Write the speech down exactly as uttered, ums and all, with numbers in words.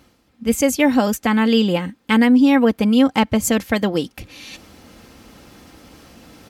This is your host, Ana Lilia, and I'm here with a new episode for the week.